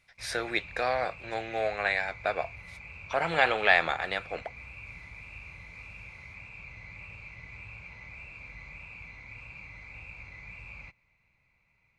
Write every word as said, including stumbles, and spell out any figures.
เซอร์วิสก็งงๆอะไรครับแบบแบบเขาทำงานโรงแรมอ่ะอันเนี้ยผม